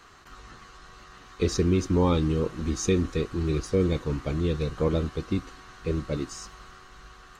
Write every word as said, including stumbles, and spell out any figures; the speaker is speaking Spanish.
Ese mismo año Vicente ingresó en la compañía de Roland Petit en París.